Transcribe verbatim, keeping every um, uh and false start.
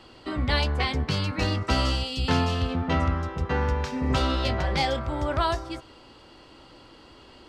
Unite and be redeemed. Me and my little burro, he's